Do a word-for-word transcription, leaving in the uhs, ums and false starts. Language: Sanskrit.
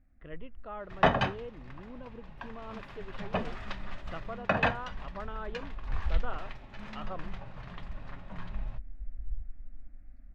क्रेडिट् कार्ड् मध्ये न्यूनवृद्धिमानस्य विषये सफलतया अपणायं तदा अहं